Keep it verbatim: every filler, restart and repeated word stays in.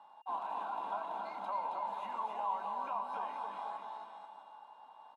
Magneto, you are nothing.